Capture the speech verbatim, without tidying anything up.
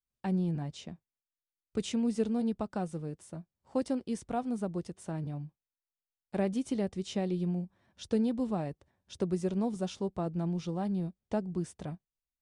а не иначе. Почему зерно не показывается, хоть он и исправно заботится о нем? Родители отвечали ему, что не бывает, чтобы зерно взошло по одному желанию так быстро.